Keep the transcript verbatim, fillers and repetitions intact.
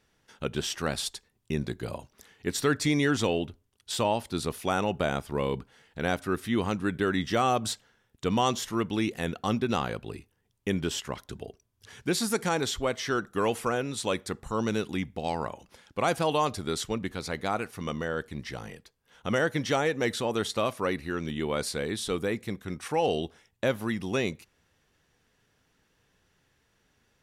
a distressed indigo. It's thirteen years old, soft as a flannel bathrobe, and after a few hundred dirty jobs, demonstrably and undeniably indestructible. This is the kind of sweatshirt girlfriends like to permanently borrow. But I've held on to this one because I got it from American Giant. American Giant makes all their stuff right here in the U S A, so they can control every link